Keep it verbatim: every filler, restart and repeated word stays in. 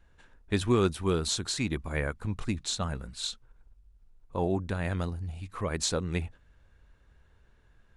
His words were succeeded by a complete silence. "Oh, Diamelen," he cried suddenly,